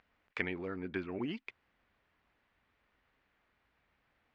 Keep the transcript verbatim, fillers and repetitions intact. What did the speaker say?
Can he learn it in a week?